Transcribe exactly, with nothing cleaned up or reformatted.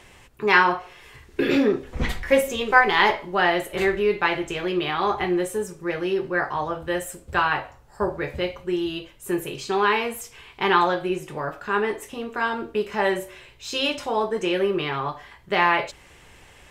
Now, Christine Barnett was interviewed by the Daily Mail, and this is really where all of this got horrifically sensationalized and all of these dwarf comments came from, because she told the Daily Mail that